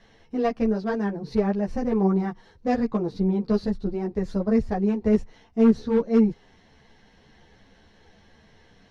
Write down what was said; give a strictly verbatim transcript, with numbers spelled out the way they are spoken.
en la que nos van a anunciar la ceremonia de reconocimientos a estudiantes sobresalientes en su edición.